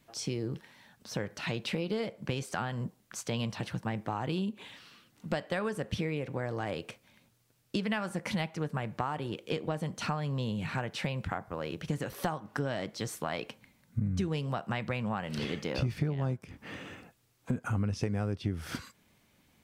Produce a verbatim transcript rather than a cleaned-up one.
to sort of titrate it based on staying in touch with my body. But there was a period where like, even I was connected with my body, it wasn't telling me how to train properly because it felt good, just like mm. doing what my brain wanted me to do. Do you feel you know? like, I'm going to say now that you've